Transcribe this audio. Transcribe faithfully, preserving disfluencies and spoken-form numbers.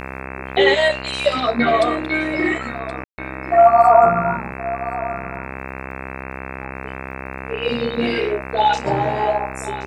and the honor. We lift our hearts